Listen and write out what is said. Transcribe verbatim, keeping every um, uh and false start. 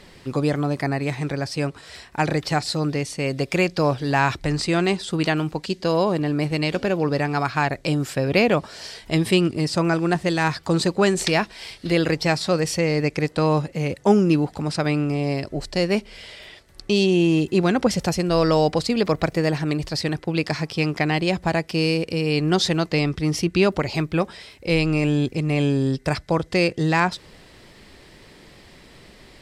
El Gobierno de Canarias en relación al rechazo de ese decreto. Las pensiones subirán un poquito en el mes de enero, pero volverán a bajar en febrero. En fin, son algunas de las consecuencias del rechazo de ese decreto eh, ómnibus, como saben eh, ustedes. Y, y bueno, pues se está haciendo lo posible por parte de las administraciones públicas aquí en Canarias para que eh, no se note en principio, por ejemplo, en el, en el transporte las